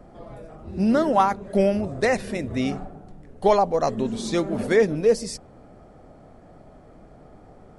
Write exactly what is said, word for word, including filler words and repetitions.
Não há como defender colaborador do seu governo nesse